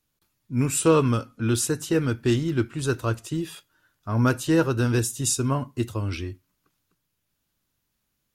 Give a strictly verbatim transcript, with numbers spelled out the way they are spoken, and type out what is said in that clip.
Nous sommes le septième pays le plus attractif en matière d'investissements étrangers.